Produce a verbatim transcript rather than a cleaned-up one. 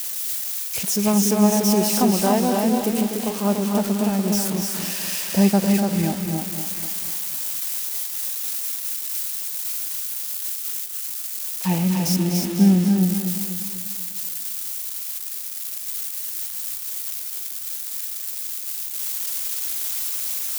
決断素晴らしい。しかも大学にって結構ハードル高くないですか。大学選ぶの大変ですね。うんうん。